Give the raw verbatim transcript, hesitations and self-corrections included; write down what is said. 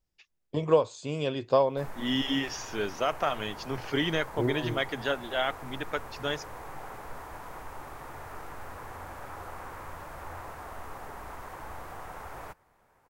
Bem grossinha ali e tal, né? Isso, exatamente. No frio, né? Combina Uhum. demais, que já, já a comida pra te dar uma... es-